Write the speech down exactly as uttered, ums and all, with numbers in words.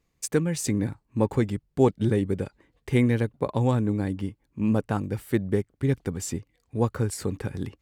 ꯀꯁꯇꯃꯔꯁꯤꯡꯅ ꯃꯈꯣꯏꯒꯤ ꯄꯣꯠ ꯂꯩꯕꯗ ꯊꯦꯡꯅꯔꯛꯄ ꯑꯋꯥ-ꯅꯨꯡꯉꯥꯏꯒꯤ ꯃꯇꯥꯡꯗ ꯐꯤꯗꯕꯦꯛ ꯄꯤꯔꯛꯇꯕꯁꯤ ꯋꯥꯈꯜ ꯁꯣꯟꯊꯍꯜꯂꯤ ꯫